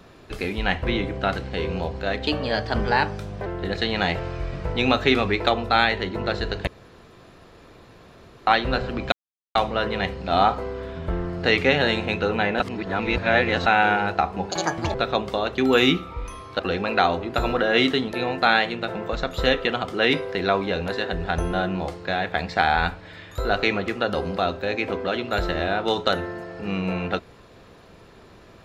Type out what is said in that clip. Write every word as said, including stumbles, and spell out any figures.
kiểu như này. Ví dụ chúng ta thực hiện một cái trick như là thumb flap thì nó sẽ như này. Nhưng mà khi mà bị cong tay thì chúng ta sẽ thực hiện tay chúng ta sẽ bị cong lên như này. Đó. Thì cái hiện, hiện tượng này nó giảm viết cái Ryasa tập một chúng ta không có chú ý. Tập luyện ban đầu chúng ta không có để ý tới những cái ngón tay, chúng ta không có sắp xếp cho nó hợp lý thì lâu dần nó sẽ hình thành nên một cái phản xạ là khi mà chúng ta đụng vào cái kỹ thuật đó chúng ta sẽ vô tình um, thực